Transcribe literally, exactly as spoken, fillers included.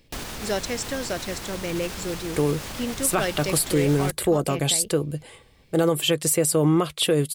যথেষ্ট যথেষ্ট বেলেগ যদিও কিন্তু svarta kostymer och två dagars stubb. Medan de försökte se så macho ut